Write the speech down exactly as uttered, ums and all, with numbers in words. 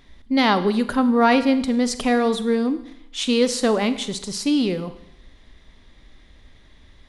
Now, will you come right into Miss Carroll's room? She is so anxious to see you."